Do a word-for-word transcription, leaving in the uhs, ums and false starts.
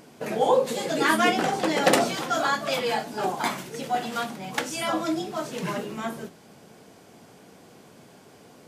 ちょっと流れ星のようにシュッとなってるやつを絞りますね。こちらもにこ絞ります。